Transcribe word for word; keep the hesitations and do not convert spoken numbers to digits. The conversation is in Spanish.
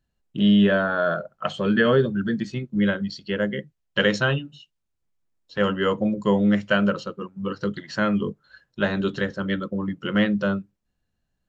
Y a, a sol de hoy, dos mil veinticinco, mira, ni siquiera que tres años, se volvió como que un estándar, o sea, todo el mundo lo está utilizando, las industrias están viendo cómo lo implementan.